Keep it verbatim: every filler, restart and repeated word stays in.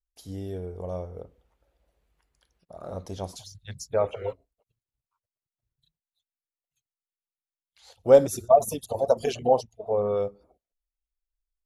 qui est euh, voilà, euh, intelligence artificielle, et cetera, tu vois. Ouais, mais c'est pas assez, parce qu'en fait, après, je mange pour, euh,